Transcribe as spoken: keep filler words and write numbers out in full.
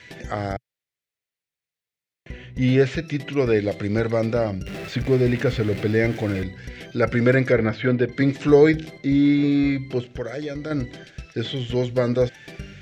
a Y ese título de la primera banda psicodélica se lo pelean con el, la primera encarnación de Pink Floyd. Y pues por ahí andan esos dos bandas